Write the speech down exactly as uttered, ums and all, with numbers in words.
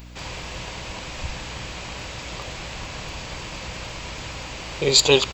He still